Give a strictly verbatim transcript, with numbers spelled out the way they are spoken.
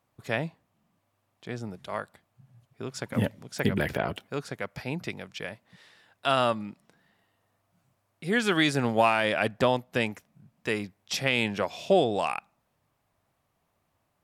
Okay. Jay's in the dark. He looks like a yeah, looks like he a blacked out. He looks like a painting of Jay. Um, here's the reason why I don't think they change a whole lot.